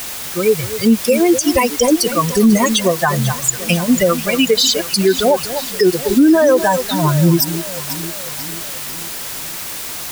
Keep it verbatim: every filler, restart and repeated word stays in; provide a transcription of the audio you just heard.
graded and guaranteed identical to natural diamonds, and they're ready to ship to your door. Go to Blue Nile dot com and use